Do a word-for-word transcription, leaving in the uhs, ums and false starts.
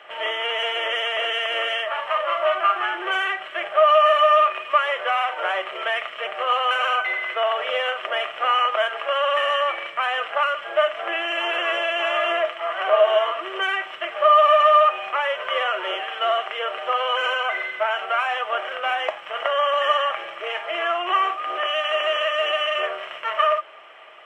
Mexico, my dark night Mexico, though years may come and go, I'll constantly. Oh, Mexico, I dearly love you so, and I would like to know if you love me.